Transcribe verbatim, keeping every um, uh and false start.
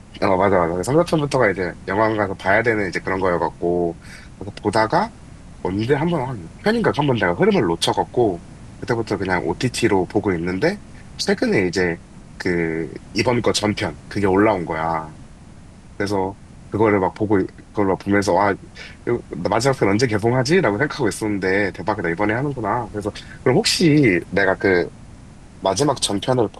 어, 맞아, 맞아. 삼, 사 편부터가 이제 영화관 가서 봐야 되는 이제 그런 거여갖고, 그래서 보다가 언제 한 번, 한 육 편인가 한 번 내가 흐름을 놓쳐갖고, 그때부터 그냥 오티티로 보고 있는데, 최근에 이제 그, 이번 거 전편, 그게 올라온 거야. 그래서 그거를 막 보고, 그걸 막 보면서, 와, 이거 마지막 편 언제 개봉하지? 라고 생각하고 있었는데, 대박이다, 이번에 하는구나. 그래서, 그럼 혹시 내가 그 마지막 전편을